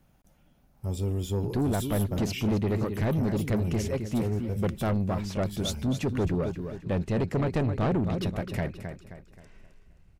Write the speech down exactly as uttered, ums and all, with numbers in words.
Itu lapan kes pulih direkodkan menjadikan kes aktif bertambah seratus tujuh puluh dua dan tiada kematian baru dicatatkan.